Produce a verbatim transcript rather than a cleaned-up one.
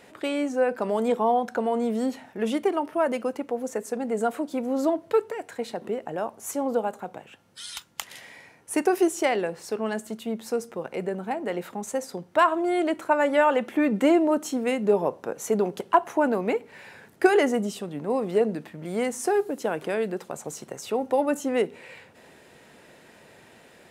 Comment on y rentre, comment on y vit. Le J T de l'emploi a dégoté pour vous cette semaine des infos qui vous ont peut-être échappé, alors séance de rattrapage. C'est officiel, selon l'Institut Ipsos pour Edenred, les Français sont parmi les travailleurs les plus démotivés d'Europe. C'est donc à point nommé que les éditions d'Uno viennent de publier ce petit recueil de trois cents citations pour motiver.